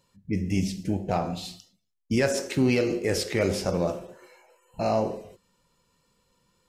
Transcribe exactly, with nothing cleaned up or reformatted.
with these two terms, S Q L, S Q L Server. Uh,